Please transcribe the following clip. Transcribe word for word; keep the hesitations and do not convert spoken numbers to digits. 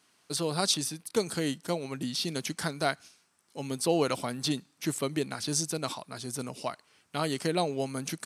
的时候，它其实更可以跟我们理性的去看待我们周围的环境，去分辨哪些是真的好，哪些真的坏，然后也可以让我们去